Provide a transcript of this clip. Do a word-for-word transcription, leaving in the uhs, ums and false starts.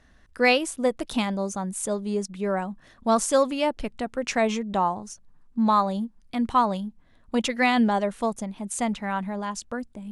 Grace lit the candles on Sylvia's bureau, while Sylvia picked up her treasured dolls, Molly and Polly, which her grandmother Fulton had sent her on her last birthday.